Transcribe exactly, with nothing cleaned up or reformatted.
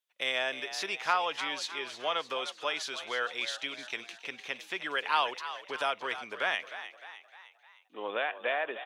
And City College is, is one of those places where a student can, can, can figure it out without breaking the bank. Well, that, that is